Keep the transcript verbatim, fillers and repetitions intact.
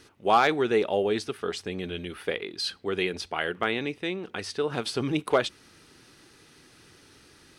Why were they always the first thing in a new phase? Were they inspired by anything? I still have so many questions.